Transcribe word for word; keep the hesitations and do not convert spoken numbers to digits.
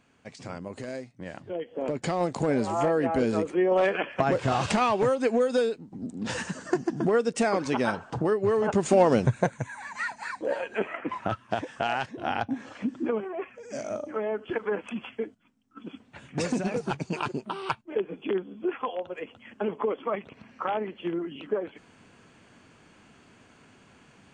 next time, okay? Yeah. But Colin Quinn is All very right, busy. I'll see you later. Bye, Colin. Colin, where are the where are the where are the towns again? Where where are we performing? New Hampshire, Massachusetts. What's that? Massachusetts, Albany, and of course, Mike Crowley. You you guys.